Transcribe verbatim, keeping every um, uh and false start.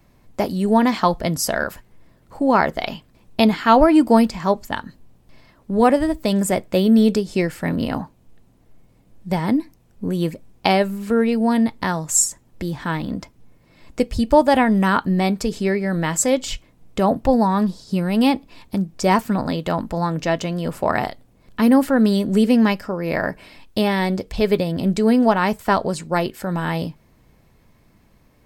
that you want to help and serve? Who are they? And how are you going to help them? What are the things that they need to hear from you? Then leave everyone else behind. The people that are not meant to hear your message don't belong hearing it and definitely don't belong judging you for it. I know for me, leaving my career and pivoting and doing what I felt was right for my